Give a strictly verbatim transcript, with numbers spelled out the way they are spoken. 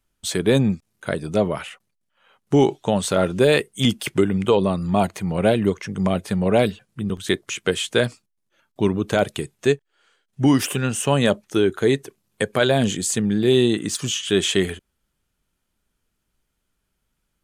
konserin kaydı da var. Bu konserde ilk bölümde olan Marty Morell yok, çünkü Marty Morell bin dokuz yüz yetmiş beşte grubu terk etti. Bu üçlünün son yaptığı kayıt Epalinge isimli İsviçre şehri